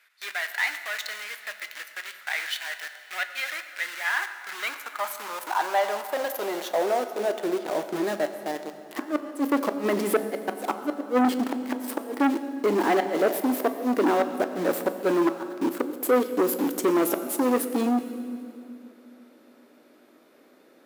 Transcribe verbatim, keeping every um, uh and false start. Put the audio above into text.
Jeweils ein vollständiges Kapitel ist für dich freigeschaltet. Neugierig? Wenn ja, den Link zur kostenlosen Anmeldung findest du in den Shownotes und natürlich auf meiner Webseite. Hallo und herzlich willkommen in dieser etwas außergewöhnlichen Podcast-Folge. In einer der letzten Folgen, genauer gesagt in der Folge Nummer achtundfünfzig, wo es um das Thema Sonstiges ging.